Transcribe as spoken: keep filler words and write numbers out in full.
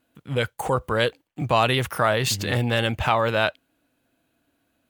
the corporate body of Christ, mm-hmm. and then empower that